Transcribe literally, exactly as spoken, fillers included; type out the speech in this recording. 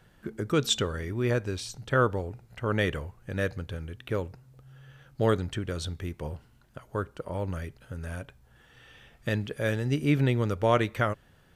A good story. We had this terrible tornado in Edmonton. It killed more than two dozen people. I worked all night on that. And, and in the evening when the body count